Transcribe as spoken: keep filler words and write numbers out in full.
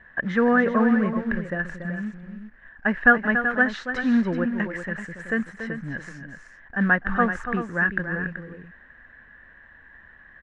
joy only that possessed me. I felt my flesh tingle with excess of sensitiveness, and my pulse beat rapidly.